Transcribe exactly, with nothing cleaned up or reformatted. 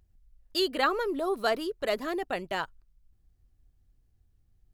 ఈ గ్రామంలో వరి ప్రధాన పంట.